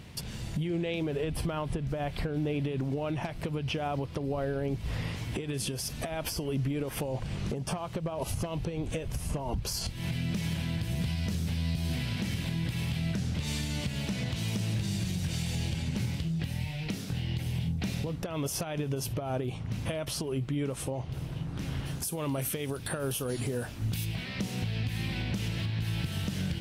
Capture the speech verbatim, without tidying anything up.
you name it, it's mounted back here, and they did one heck of a job with the wiring. It is just absolutely beautiful. And talk about thumping, it thumps. Look down the side of this body. Absolutely beautiful. It's one of my favorite cars right here.